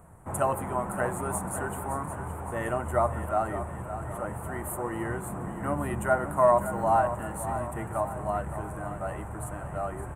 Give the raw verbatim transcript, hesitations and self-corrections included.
Tell if you go on Craigslist and search for them, they don't drop in value for like three, four years. Normally you drive a car off the lot, and as soon as you take it off the lot, it goes down by eight percent value.